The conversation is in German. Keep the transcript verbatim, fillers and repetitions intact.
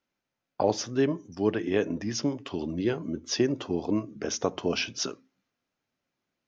Außerdem wurde er in diesem Turnier mit zehn Toren bester Torschütze.